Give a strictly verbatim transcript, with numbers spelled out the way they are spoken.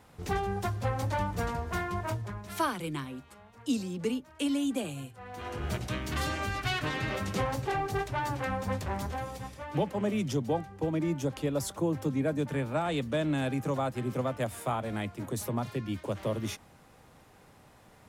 Fahrenheit, i libri e le idee. Buon pomeriggio, buon pomeriggio a chi è all'ascolto di Radio tre Rai e ben ritrovati e ritrovate a Fahrenheit in questo martedì quattordici